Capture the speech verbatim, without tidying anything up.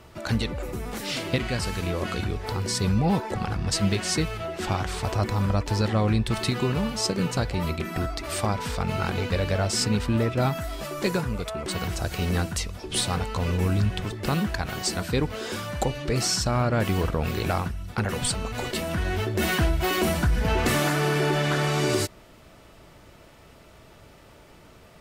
kan jedhu. Ergaa sagalee Waaqayyoo taanse immoo akkuma nama simbeekse faarfataa Taamiraat Tazarraa waliin turtii goona sagantaa keenya gidduutti faarfannaalee garagaraa isiniif illee egaa hanga xumura sagantaa keenyaatti obsaan akka waliin turtan kanaan isin affeeru qopheessaa raadiyoo Warra Wangeelaa ana Roobsa Bakkooti.